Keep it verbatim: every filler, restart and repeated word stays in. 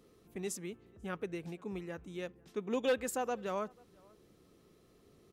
Finish भी यहाँ पे देखने को मिल जाती है। तो ब्लू कलर के साथ आप जावा